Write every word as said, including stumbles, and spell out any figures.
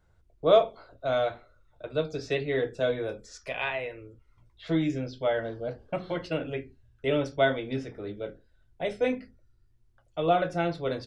Well, uh, I'd love to sit here and tell you that sky and trees inspire me, but unfortunately, they don't inspire me musically. But I think a lot of times what